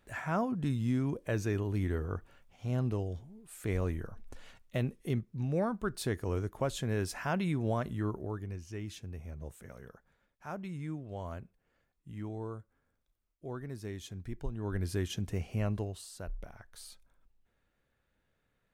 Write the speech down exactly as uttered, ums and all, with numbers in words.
how do you as a leader handle failure? And in more in particular, the question is, how do you want your organization to handle failure? How do you want your organization, people in your organization, to handle setbacks?